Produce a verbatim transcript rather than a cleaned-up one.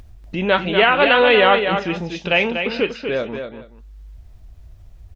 die nach jahrelanger Jagd inzwischen streng geschützt werden.